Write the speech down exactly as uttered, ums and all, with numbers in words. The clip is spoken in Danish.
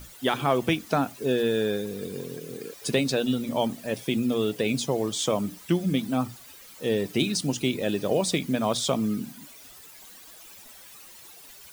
Jeg har jo bedt dig øh, til dagens anledning om at finde noget dancehall, som du mener øh, dels måske er lidt overset, men også som